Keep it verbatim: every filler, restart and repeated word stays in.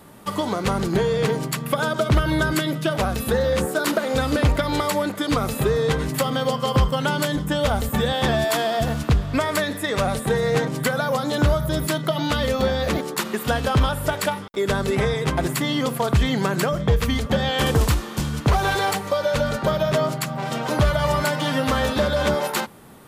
Kuma mame, Faba mamna mente wase, Sambang na menka ma wonti mase, Fame boko boko na mente wase, na mente wase. Girl, I want you know since you come my way, it's like a massacre in my head. I see you for dream, I know defeated.